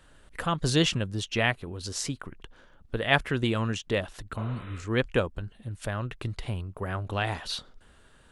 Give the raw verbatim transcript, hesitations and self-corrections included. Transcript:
The composition of this jacket was a secret, but after the owner's death, the garment was ripped open and found to contain ground glass.